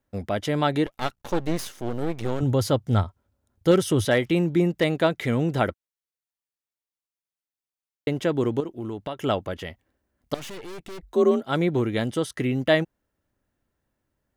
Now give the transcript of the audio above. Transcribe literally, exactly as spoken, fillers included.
सांगपाचें मागीर आख्खो दीस फोनूय घेवन बसप ना. तर सोसायटीन बीन तेंकां खेळूंक धाड तेंच्या बरोबर उलोवपाक लावपाचें. तशें एक एक करून आमी भुरग्यांचो स्क्रीन टायम